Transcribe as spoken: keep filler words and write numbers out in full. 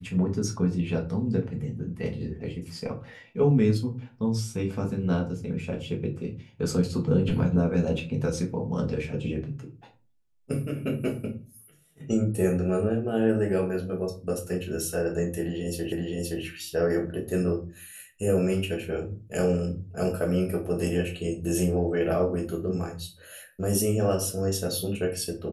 Muitas coisas já estão dependendo da inteligência artificial. Eu mesmo não sei fazer nada sem o chat G P T. Eu sou estudante, mas na verdade quem está se formando é o chat G P T. Entendo, mano. É uma área legal mesmo. Eu gosto bastante dessa área da inteligência, inteligência artificial e eu pretendo realmente, acho, é um, é um caminho que eu poderia, acho que, desenvolver algo e tudo mais. Mas em relação a esse assunto, já que você